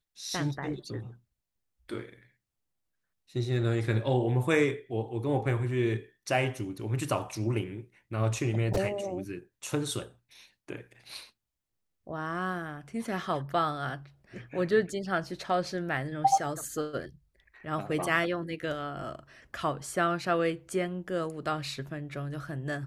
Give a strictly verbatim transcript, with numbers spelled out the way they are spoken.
蛋新鲜白质。的东对，新鲜的东西可能哦，我们会，我我跟我朋友会去摘竹子，我们去找竹林，然后去里面采竹哦，子、春笋。对，哇，听起来好棒啊！我就经常去超市买那种小笋，然后回家好棒。用那个烤箱稍微煎个五到十分钟，就很嫩